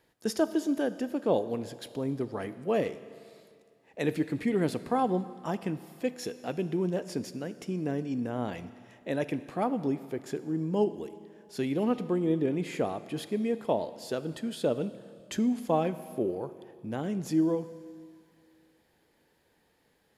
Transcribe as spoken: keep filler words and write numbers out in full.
This stuff isn't that difficult when it's explained the right way. And if your computer has a problem, I can fix it. I've been doing that since nineteen ninety-nine, and I can probably fix it remotely. So you don't have to bring it into any shop. Just give me a call, seven two seven, two five four, nine zero